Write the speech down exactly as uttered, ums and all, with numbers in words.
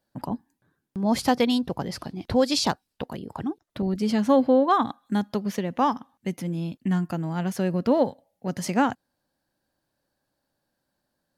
のか、申立人とかですかね、当事者とか言うかな、当事者双方が納得すれば別に何かの争い事を私が